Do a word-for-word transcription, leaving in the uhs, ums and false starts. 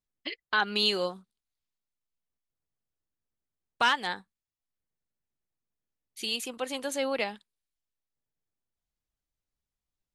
Amigo, pana, sí, cien por ciento segura.